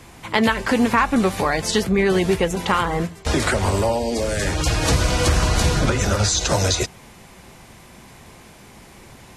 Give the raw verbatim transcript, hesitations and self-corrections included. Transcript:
And that couldn't have happened before. It's just merely because of time. You've come a long way, but you're not as strong as you